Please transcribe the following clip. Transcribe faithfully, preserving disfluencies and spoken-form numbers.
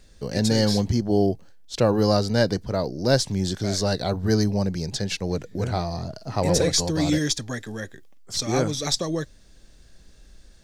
And then when people start realizing that, they put out less music because right. it's like I really want to be intentional with, with how I, how it I takes three years it. to break a record. So yeah. I was I started working.